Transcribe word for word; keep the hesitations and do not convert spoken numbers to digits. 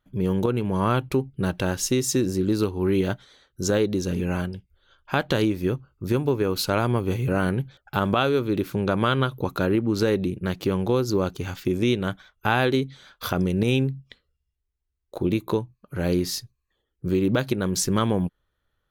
miongoni mwa watu na taasisi zilizohuria zaidi za Iran. Hata hivyo, vyombo vya usalama vya Iran ambavyo vilifungamana kwa karibu zaidi na kiongozi wa kihafidhina Ali Khamenei kuliko rais vilibaki na msimamo